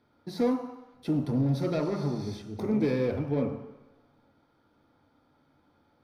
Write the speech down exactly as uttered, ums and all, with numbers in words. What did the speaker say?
그래서 지금 동서답을 하고 계시거든요. 그런데 한번